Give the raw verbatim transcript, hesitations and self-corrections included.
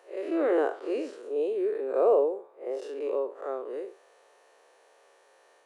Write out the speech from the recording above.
If you're not leaving me, you can go, answered the old crowly.